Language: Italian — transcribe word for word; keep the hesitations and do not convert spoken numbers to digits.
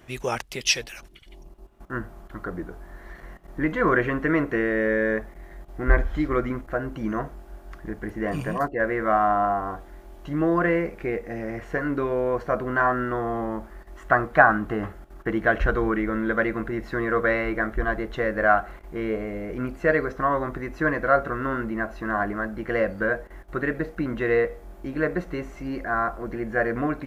i quarti, eccetera. Mm, ho capito. Leggevo recentemente un articolo di Infantino, del presidente, Mhm. no? Che aveva timore che, eh, essendo stato un anno stancante per i calciatori con le varie competizioni europee, i campionati, eccetera, e iniziare questa nuova competizione, tra l'altro non di nazionali, ma di club, potrebbe spingere i club stessi a utilizzare molti